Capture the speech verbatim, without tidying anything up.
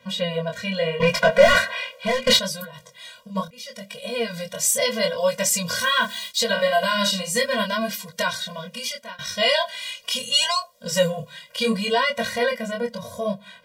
שמתחיל להתפתח, הרגש הזולת. הוא מרגיש את הכאב, את הסבל, או את השמחה של הבן אדם השני. זה בן אדם מפותח, שמרגיש את האחר כאילו זה הוא. כי הוא גילה את החלק הזה בתוכו.